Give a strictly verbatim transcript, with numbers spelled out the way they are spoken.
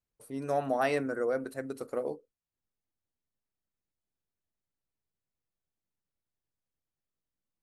في نوع معين من الروايات بتحب تقرأه؟